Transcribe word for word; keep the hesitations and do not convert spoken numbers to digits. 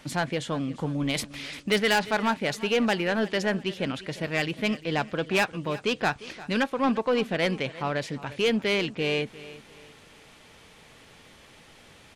cansancios son comunes. Desde las farmacias siguen validando el test de antígenos que se realicen en la propia botica, de una forma un poco diferente. Ahora es el paciente el que